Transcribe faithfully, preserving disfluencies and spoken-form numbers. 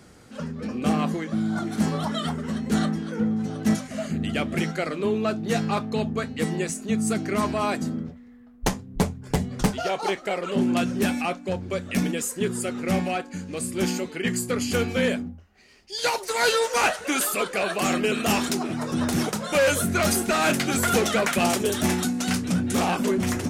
Нахуй. Я прикорнул на дне окопа, и мне снится кровать. Я прикорнул на дне окопа, и мне снится кровать. Но слышу крик старшины: ёб твою мать! Ты, сука, в армии, нахуй! Быстро встань, ты, сука, в армии! Нахуй!